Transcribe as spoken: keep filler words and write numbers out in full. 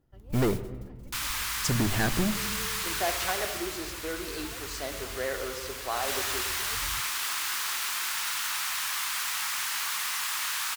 Me. To be happy? In fact, China produces thirty-eight percent of rare earth supply, which is